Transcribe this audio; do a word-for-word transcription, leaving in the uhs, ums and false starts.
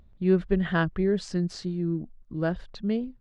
You have been happier since you left me?